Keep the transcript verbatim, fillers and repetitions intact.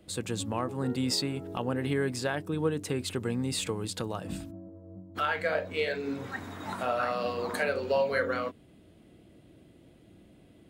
such as Marvel and D C, I wanted to hear exactly what it takes to bring these stories to life. I got in uh, kind of the long way around.